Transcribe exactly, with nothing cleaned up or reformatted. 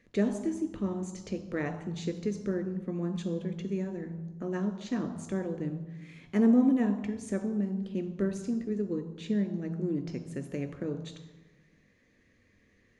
Just as he paused to take breath and shift his burden from one shoulder to the other, a loud shout startled him, and a moment after several men came bursting through the wood, cheering like lunatics as they approached.